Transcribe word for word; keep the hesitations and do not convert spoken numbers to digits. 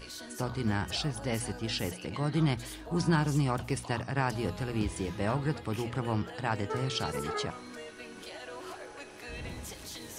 šezdeset šeste. godine uz Narodni orkestar Radio televizije Beograd pod upravom Radeta Jašarevića.